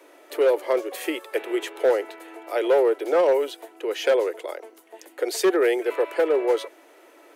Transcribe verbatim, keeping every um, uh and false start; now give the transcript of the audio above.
twelve hundred feet, at which point I lowered the nose to a shallower climb. Considering the propeller was